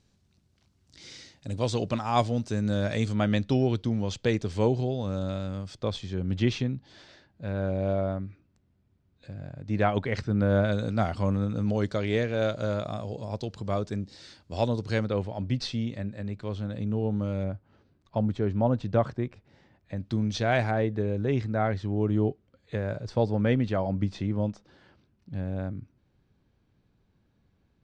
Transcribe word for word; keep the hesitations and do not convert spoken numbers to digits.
En ik was er op een avond en uh, een van mijn mentoren toen was Peter Vogel, uh, een fantastische magician. Uh, Uh, die daar ook echt een, uh, nou, gewoon een, een mooie carrière uh, had opgebouwd. En we hadden het op een gegeven moment over ambitie. En, en ik was een enorm uh, ambitieus mannetje, dacht ik. En toen zei hij de legendarische woorden, joh, uh, het valt wel mee met jouw ambitie. Want uh,